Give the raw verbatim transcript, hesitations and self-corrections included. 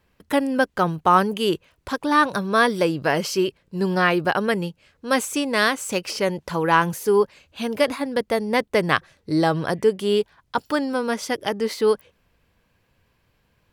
ꯑꯀꯟꯕ ꯀꯝꯄꯥꯎꯟꯒꯤ ꯐꯛꯂꯥꯡ ꯑꯃ ꯂꯩꯕ ꯑꯁꯤ ꯅꯨꯡꯉꯥꯏꯕ ꯑꯃꯅꯤ, ꯃꯁꯤꯅ ꯁꯦꯛꯁꯟ ꯊꯧꯔꯥꯡꯁꯨ ꯍꯦꯟꯒꯠꯍꯟꯕꯇ ꯅꯠꯇꯅ ꯂꯝ ꯑꯗꯨꯒꯤ ꯑꯄꯨꯟꯕ ꯃꯁꯛ ꯑꯗꯨꯁꯨ